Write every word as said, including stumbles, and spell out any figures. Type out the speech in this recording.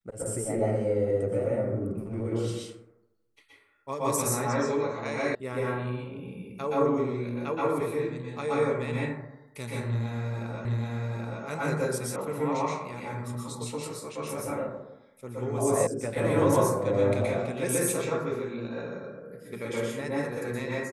بس يعني انت فاهم وش. اه بس انا عايز اقول لك حاجه يعني. اول اول فيلم ايرون مان كان آه، انتج سنه ألفين وعشرة، يعني من خمستاشر ستاشر سنه. فاللي هو ازاي كان كان هو اصلا كان كان كان لسه شاب في ال- في العشرينات الثلاثينات.